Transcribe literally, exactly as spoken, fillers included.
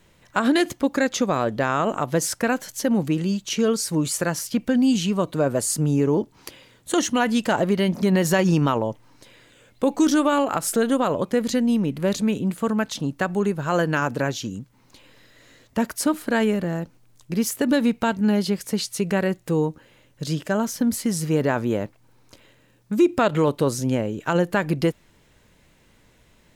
A hned pokračoval dál a ve zkratce mu vylíčil svůj strastiplný život ve vesmíru, což mladíka evidentně nezajímalo. Pokuřoval a sledoval otevřenými dveřmi informační tabuli v hale nádraží. Tak co, frajere, kdy z tebe vypadne, že chceš cigaretu? Říkala jsem si zvědavě. Vypadlo to z něj, ale tak de...